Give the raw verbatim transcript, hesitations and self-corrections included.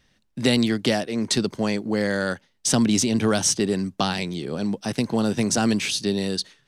then you're getting to the point where somebody's interested in buying you. And I think one of the things I'm interested in is